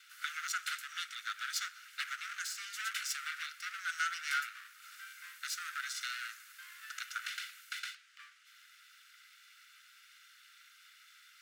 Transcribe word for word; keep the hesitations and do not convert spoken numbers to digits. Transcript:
Hay una cosa antropométrica, pero eso de poner una silla y se va a voltear una nave de algo. Eso me parece espectacular.